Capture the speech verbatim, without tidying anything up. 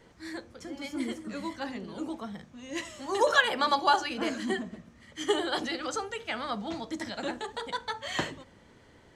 ちゃんとするんですか？動かへんの？動かへん。動かれへんママ怖すぎて。その時からママボン持ってたから。